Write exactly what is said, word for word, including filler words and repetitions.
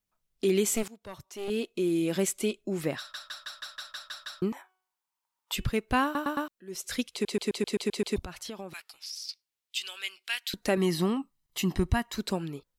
et laissez-vous porter et restez ouvert. Tu prépares le strict te partir en vacances. Tu n'emmènes pas toute ta maison, tu ne peux pas tout emmener.